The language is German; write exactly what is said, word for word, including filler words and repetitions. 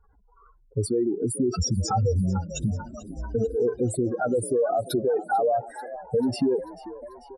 Deswegen ist nicht, ist nicht alles so up to date. Aber wenn ich hier